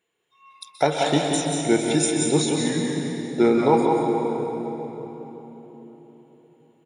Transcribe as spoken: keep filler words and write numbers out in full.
Afrite, le fils d'Oswiu de Northumbrie.